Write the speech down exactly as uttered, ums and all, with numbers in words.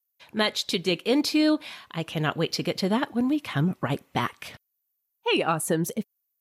Much to dig into. I cannot wait to get to that when we come right back. Hey, Awesomes. If